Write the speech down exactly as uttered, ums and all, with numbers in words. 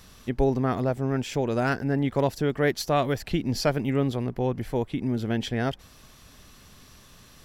You bowled them out eleven runs short of that, and then you got off to a great start with Keaton, seventy runs on the board before Keaton was eventually out.